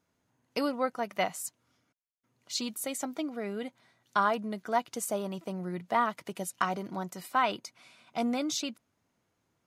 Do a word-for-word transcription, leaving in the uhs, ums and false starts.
It would work like this. She'd say something rude. I'd neglect to say anything rude back because I didn't want to fight. And then she'd